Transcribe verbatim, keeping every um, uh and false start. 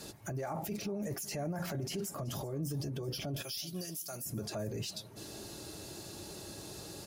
An der Abwicklung externer Qualitätskontrollen sind in Deutschland verschiedene Instanzen beteiligt.